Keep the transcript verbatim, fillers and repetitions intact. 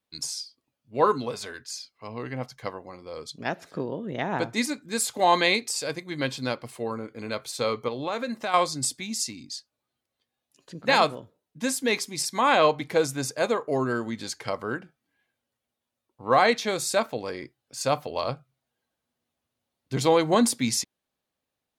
worm lizards. Well, we're gonna have to cover one of those. That's cool, yeah. But these are this squamates. I think we mentioned that before in, a, in an episode. But eleven thousand species. It's incredible. Now, this makes me smile because this other order we just covered, Rhyocephala, there's only one species.